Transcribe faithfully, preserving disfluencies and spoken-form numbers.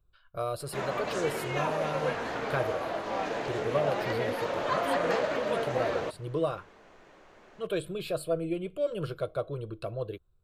сосредоточилась на каверах, перепевала чужие хиты. Публике нравилось, не была. Ну, то есть мы сейчас с вами ее не помним же, как какую-нибудь там Одри